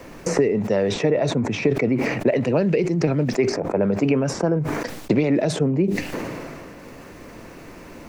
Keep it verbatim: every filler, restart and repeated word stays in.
انت شاري اسهم في الشركه دي، لا انت كمان بقيت انت كمان بتكسب. فلما تيجي مثلا تبيع الاسهم دي